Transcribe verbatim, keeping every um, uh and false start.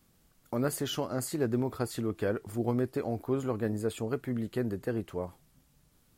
En asséchant ainsi la démocratie locale, vous remettez en cause l'organisation républicaine des territoires.